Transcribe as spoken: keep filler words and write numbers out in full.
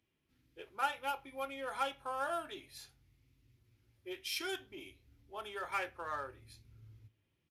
It might not be one of your high priorities. It should be one of your high priorities.